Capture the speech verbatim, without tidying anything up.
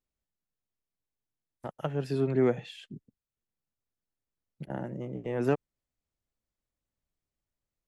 اخر سيزون ليه وحش يعني. زي